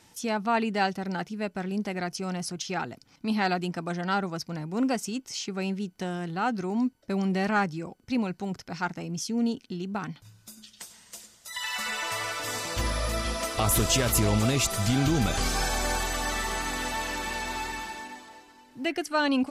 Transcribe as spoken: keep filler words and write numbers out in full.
valide alternative per l'integrazione sociale. Mihaela Dincă Băjenaru vă spune bun găsit și vă invit la drum pe Unde Radio, primul punct pe harta emisiunii Liban. Asociații românești din lume. De câțiva ani